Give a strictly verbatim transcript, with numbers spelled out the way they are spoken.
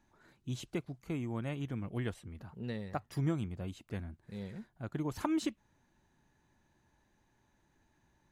이십 대 국회의원의 이름을 올렸습니다. 네. 딱 두 명입니다. 이십 대는. 네. 아, 그리고 삼십